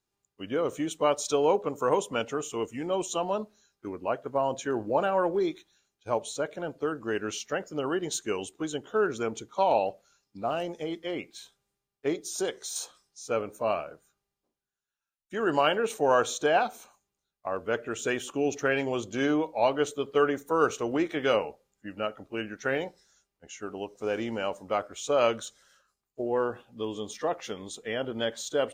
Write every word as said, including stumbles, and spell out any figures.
We do have a few spots still open for host mentors, so if you know someone who would like to volunteer one hour a week to help second and third graders strengthen their reading skills, please encourage them to call nine eight eight, eight six seven five. A few reminders for our staff. Our Vector Safe Schools training was due August the thirty-first, a week ago. If you've not completed your training, make sure to look for that email from Doctor Suggs for those instructions and the next steps